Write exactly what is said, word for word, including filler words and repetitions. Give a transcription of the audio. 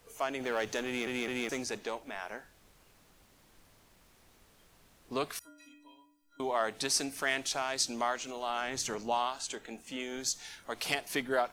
finding their identity in things that don't matter. Look for people who are disenfranchised and marginalized or lost or confused or can't figure out